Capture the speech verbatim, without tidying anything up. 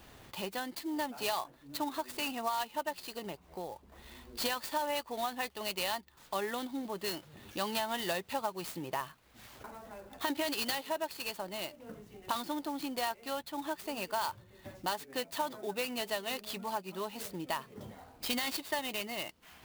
대전 충남 지역 총학생회와 협약식을 맺고 지역 사회 공헌 활동에 대한 언론 홍보 등 역량을 넓혀가고 있습니다. 한편 이날 협약식에서는 방송통신대학교 총학생회가 마스크 천오백여 장을 기부하기도 했습니다. 지난 십삼일에는